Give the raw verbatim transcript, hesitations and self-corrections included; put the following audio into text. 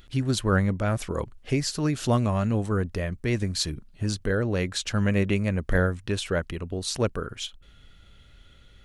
He was wearing a bathrobe, hastily flung on over a damp bathing suit, his bare legs terminating in a pair of disreputable slippers.